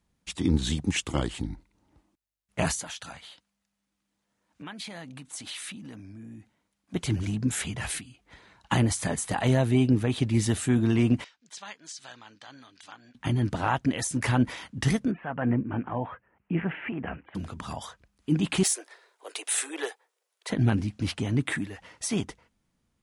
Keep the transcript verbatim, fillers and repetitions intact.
In sieben Streichen. Erster Streich. Mancher gibt sich viele Mühe mit dem lieben Federvieh. Einesteils der Eier wegen, welche diese Vögel legen. Zweitens, weil man dann und wann einen Braten essen kann. Drittens aber nimmt man auch ihre Federn zum Gebrauch. In die Kissen und die Pfühle, denn man liegt nicht gerne kühle. Seht,